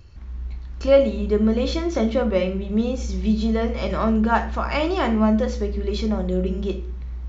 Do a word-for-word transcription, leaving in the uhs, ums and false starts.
clearly the Malaysian central bank remains vigilant and on guard for any unwanted speculation on the ringgit